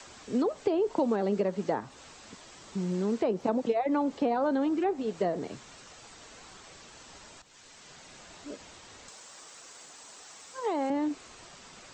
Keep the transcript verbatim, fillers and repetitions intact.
não tem como ela engravidar. Não tem. Se a mulher não quer, ela não engravida, né? É.